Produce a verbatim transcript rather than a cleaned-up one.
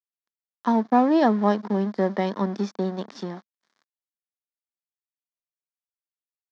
I'll probably avoid going to the bank on this day next year